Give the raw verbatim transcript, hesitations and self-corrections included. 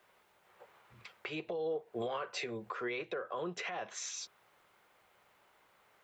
People want to create their own tests